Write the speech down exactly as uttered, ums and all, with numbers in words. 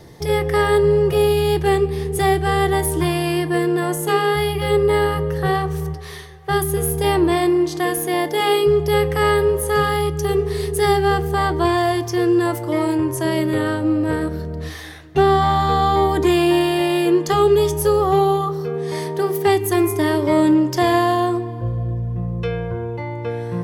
Der kann geben, selber das Leben aus eigener Kraft. Was ist der Mensch, dass er denkt, er kann Zeiten selber verwalten aufgrund seiner Macht? Bau den Turm nicht zu hoch, du fällst sonst darunter.